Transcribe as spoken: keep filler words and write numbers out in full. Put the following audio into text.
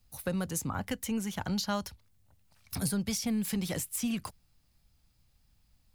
auch wenn man das Marketing sich anschaut, so ein bisschen, finde ich, als Zielgruppe